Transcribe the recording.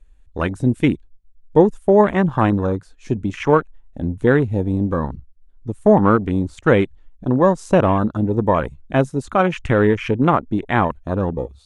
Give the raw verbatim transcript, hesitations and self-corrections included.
Legs and feet. Both fore and hind legs should be short and very heavy in bone, the former being straight and well set on under the body, as the Scottish Terrier should not be out at elbows.